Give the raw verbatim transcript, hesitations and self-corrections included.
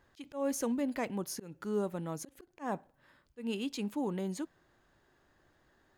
Chị tôi sống bên cạnh một xưởng cưa và nó rất phức tạp. Tôi nghĩ chính phủ nên giúp